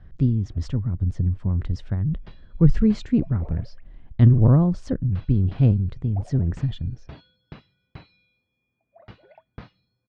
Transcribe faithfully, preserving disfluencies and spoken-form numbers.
These, Mister Robinson informed his friend, were three street robbers, and were all certain of being hanged the ensuing sessions.